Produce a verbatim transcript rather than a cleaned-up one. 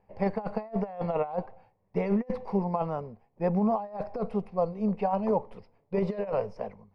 P K K'ya dayanarak devlet kurmanın ve bunu ayakta tutmanın imkanı yoktur. Beceremezler bunu.